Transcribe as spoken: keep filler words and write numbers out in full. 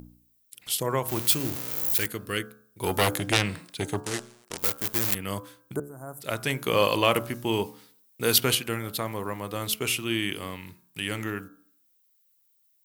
Start off with two. Take a break. Go back again. Take a break. Go back again, you know. It doesn't have to, I think uh, a lot of people, especially during the time of Ramadan, especially um, the younger